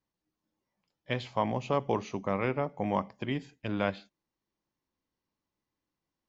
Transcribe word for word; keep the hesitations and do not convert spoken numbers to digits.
Es famosa por su carrera como actriz en la estadounidense Broadway.